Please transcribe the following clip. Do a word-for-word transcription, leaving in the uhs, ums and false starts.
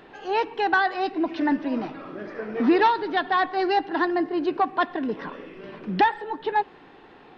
एक के बाद एक मुख्यमंत्री ने विरोध जताते हुए प्रधानमंत्री जी को पत्र लिखा। दस मुख्यमंत्री